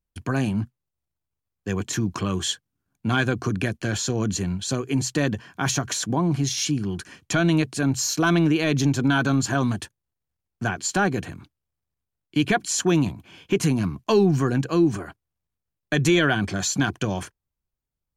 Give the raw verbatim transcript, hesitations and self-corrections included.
His brain. They were too close. Neither could get their swords in, so instead Ashok swung his shield, turning it and slamming the edge into Nadan's helmet. That staggered him. He kept swinging, hitting him over and over. A deer antler snapped off.